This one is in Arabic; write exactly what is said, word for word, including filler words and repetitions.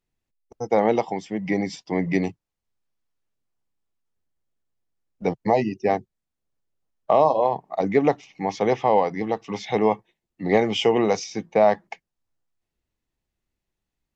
هتعمل لك خمسمية جنيه ستمية جنيه. ده ميت يعني. اه اه، هتجيب لك مصاريفها وهتجيب لك فلوس حلوة بجانب الشغل الأساسي بتاعك.